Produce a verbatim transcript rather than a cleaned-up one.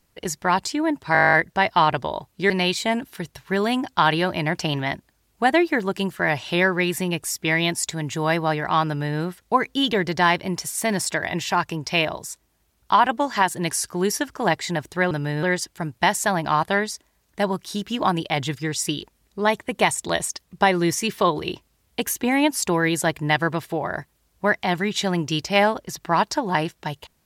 is brought to you in part by Audible, your nation for thrilling audio entertainment. Whether you're looking for a hair-raising experience to enjoy while you're on the move or eager to dive into sinister and shocking tales, Audible has an exclusive collection of thrill movers from best-selling authors that will keep you on the edge of your seat, like The Guest List by Lucy Foley. Experience stories like never before, where every chilling detail is brought to life by